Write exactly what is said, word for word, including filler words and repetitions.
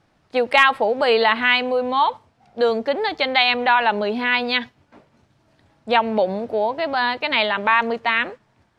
Chiều cao phủ bì là hai mươi mốt, đường kính ở trên đây em đo là mười hai nha. Vòng bụng của cái cái này là ba mươi tám.